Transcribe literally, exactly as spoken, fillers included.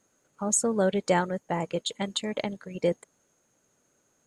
also loaded down with baggage, entered and greeted.